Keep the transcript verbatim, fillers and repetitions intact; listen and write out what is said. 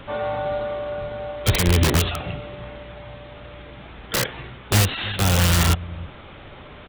Okay, maybe it was that one. Right. Let's, uh...